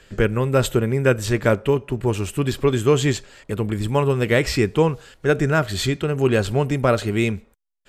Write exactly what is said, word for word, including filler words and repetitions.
περνώντας το ενενήντα τοις εκατό του ποσοστού της πρώτης δόσης για τον πληθυσμό των δεκαέξι ετών μετά την αύξηση των εμβολιασμών την Παρασκευή.